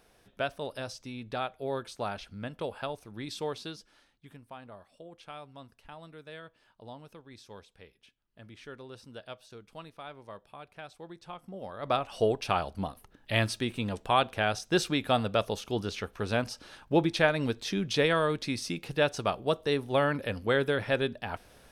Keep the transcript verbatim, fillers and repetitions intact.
bethelsd.org slash mental health resources. You can find our whole child month calendar there, along with a resource page. And be sure to listen to episode twenty-five of our podcast, where we talk more about Whole Child Month. And speaking of podcasts, this week on the Bethel School District Presents, we'll be chatting with two J R O T C cadets about what they've learned and where they're headed after.